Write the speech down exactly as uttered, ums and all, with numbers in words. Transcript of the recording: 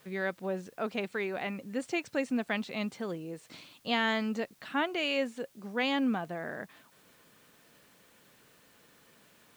Europe was okay for you. And this takes place in the French Antilles. And Condé's grandmother